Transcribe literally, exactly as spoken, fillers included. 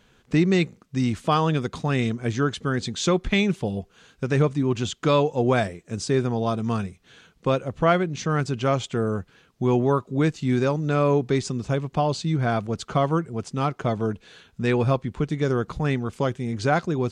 They make the filing of the claim, as you're experiencing, so painful that they hope that you will just go away and save them a lot of money. But a private insurance adjuster will work with you. They'll know, based on the type of policy you have, what's covered and what's not covered. And they will help you put together a claim reflecting exactly what